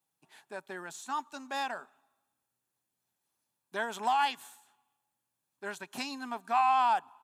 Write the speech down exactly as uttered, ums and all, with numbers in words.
that there is something better. There's life. There's the kingdom of God.